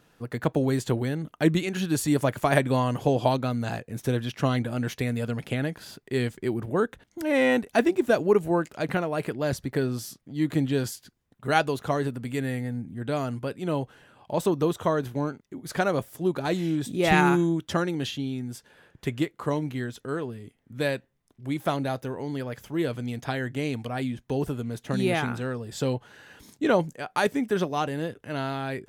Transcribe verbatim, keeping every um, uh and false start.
like a couple ways to win. I'd be interested to see if like if I had gone whole hog on that instead of just trying to understand the other mechanics, if it would work. And I think if that would have worked, I kind of like it less because you can just grab those cards at the beginning and you're done. But, you know, also those cards weren't, it was kind of a fluke. I used yeah. two turning machines to get Chrome Gears early that we found out there were only like three of in the entire game, but I used both of them as turning yeah. machines early. So, you know, I think there's a lot in it, and I,